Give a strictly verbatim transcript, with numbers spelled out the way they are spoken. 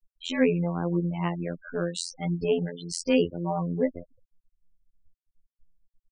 Sure you know I wouldn't have your curse and Damer's estate along with it."